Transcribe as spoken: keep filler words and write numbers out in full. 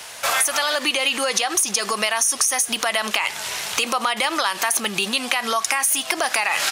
Setelah lebih dari dua jam, si jago merah sukses dipadamkan. Tim pemadam lantas mendinginkan lokasi kebakaran.